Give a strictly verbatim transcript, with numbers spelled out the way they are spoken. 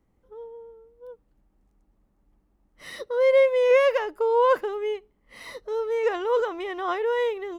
ไม่ได้มีแค่กับกูเขามีมีกับลูกกับเมียน้อยด้วยอีกหนึ่ง